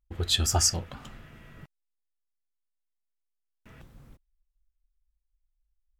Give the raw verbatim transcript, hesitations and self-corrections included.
心地よさそう。